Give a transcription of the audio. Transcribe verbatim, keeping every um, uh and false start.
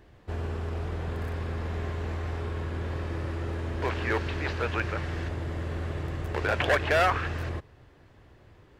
Ok, optimiste un truc là. On est à trois quarts.